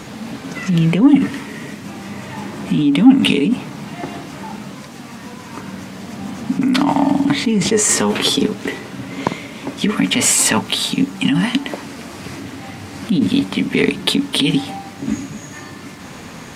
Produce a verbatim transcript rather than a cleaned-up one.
What are you doing? What are you doing, kitty? Oh, she's just so cute. You are just so cute, you know that? You're a very cute kitty.